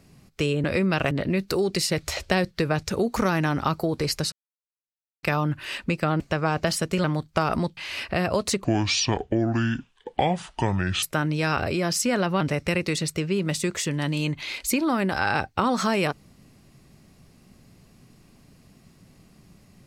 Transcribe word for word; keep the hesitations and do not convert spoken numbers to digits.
Ymmärrän, nyt uutiset täyttyvät Ukrainan akuutista, mikä on, mikä on tävää tässä tila, mutta, mutta äh, otsikoissa oli Afganistan ja, ja siellä vanteet erityisesti viime syksynä, niin silloin äh, Al-Hayat